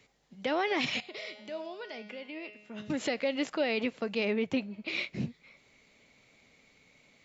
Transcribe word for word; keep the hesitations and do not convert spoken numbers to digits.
that one I the moment I graduate from secondary school I already forget everything